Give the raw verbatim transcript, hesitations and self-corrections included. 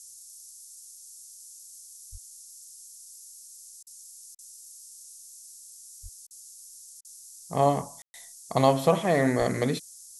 اه، انا بصراحة يعني ما- ماليش